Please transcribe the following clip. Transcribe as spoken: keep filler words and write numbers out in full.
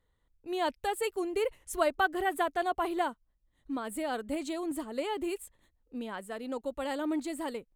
मी आत्ताच एक उंदीर स्वयंपाकघरात जाताना पाहिला. माझे अर्धे जेवून झालेय आधीच. मी आजारी नको पडायला म्हणजे झाले.